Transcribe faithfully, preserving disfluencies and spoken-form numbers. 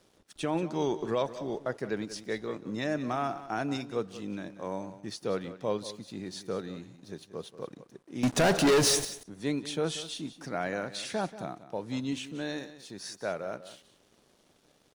W ciągu roku akademickiego nie ma ani godziny o historii Polski czy historii Rzeczpospolitej. I tak jest w większości krajach świata. Powinniśmy się starać,